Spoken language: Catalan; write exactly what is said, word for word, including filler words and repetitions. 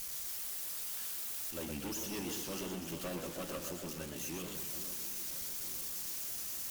La indústria disposa d'un total de quatre focus d'emissió